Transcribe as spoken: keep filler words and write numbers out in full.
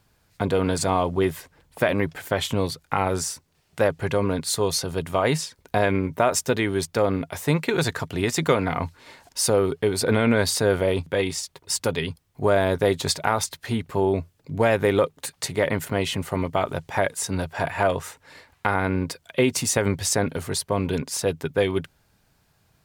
and owners are with veterinary professionals as their predominant source of advice. Um, that study was done, I think it was a couple of years ago now. So it was an owner survey-based study where they just asked people where they looked to get information from about their pets and their pet health. And eighty-seven percent of respondents said that they would